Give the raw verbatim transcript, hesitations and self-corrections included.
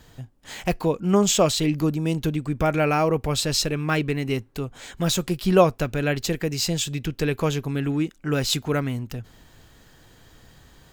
Ecco, non so se il godimento di cui parla Lauro possa essere mai benedetto, ma so che chi lotta per la ricerca di senso di tutte le cose come lui lo è sicuramente.